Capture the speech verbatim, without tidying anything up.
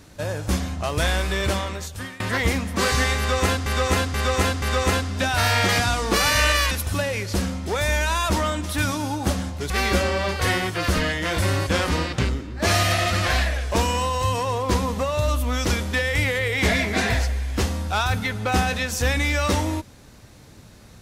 I landed on the street, dreams where dreams go to, go to, go to, go to die. I ran at this place where I run to, the sea of agency and devil do. Oh, those were the days I'd get by just any old